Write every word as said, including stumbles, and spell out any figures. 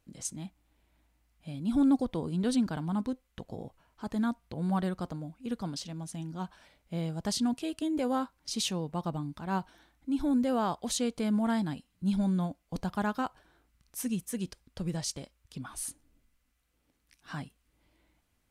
ですね。えー、日本のことをインド人から学ぶとこうはてなと思われる方もいるかもしれませんが、えー、私の経験では師匠バガバンから日本では教えてもらえない日本のお宝が次々と飛び出してきます。はい。